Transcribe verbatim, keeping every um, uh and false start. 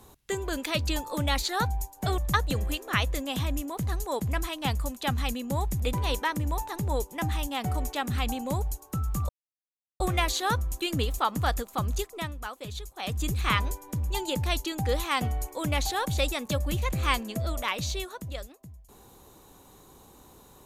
Tưng bừng khai trương Unashop, áp dụng khuyến mãi từ ngày hai mươi mốt tháng một năm hai nghìn không trăm hai mươi mốt đến ngày ba mươi mốt tháng một năm hai nghìn không trăm hai mươi mốt. Unashop chuyên mỹ phẩm và thực phẩm chức năng bảo vệ sức khỏe chính hãng. Nhân dịp khai trương cửa hàng, Unashop sẽ dành cho quý khách hàng những ưu đãi siêu hấp dẫn.